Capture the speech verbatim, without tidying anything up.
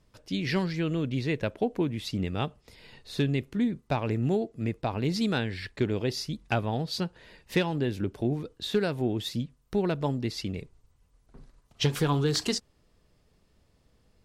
Jean Giono disait à propos du cinéma « Ce n'est plus par les mots mais par les images que le récit avance. Ferrandez le prouve, cela vaut aussi pour la bande dessinée. » Jacques Ferrandez, qu'est-ce